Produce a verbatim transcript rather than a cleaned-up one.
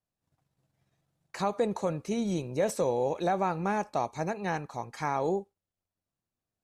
เขาเป็นคนที่หยิ่งยโสและวางมาตรต่อพนักงานของเขา